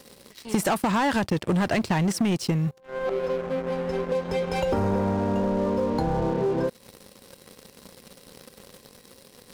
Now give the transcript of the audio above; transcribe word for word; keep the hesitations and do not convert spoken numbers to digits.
Sie ist auch verheiratet und hat ein kleines Mädchen.